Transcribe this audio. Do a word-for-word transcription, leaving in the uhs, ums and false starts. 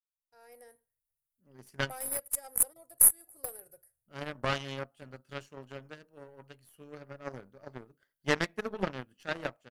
Aynen. Eskiden Banyo yapacağımız zaman oradaki suyu kullanırdık. aynen banyo yapacağında, tıraş olacağında hep o oradaki suyu hemen alırdı, alıyorduk. Yemekte de kullanıyordu. Çay yapacak.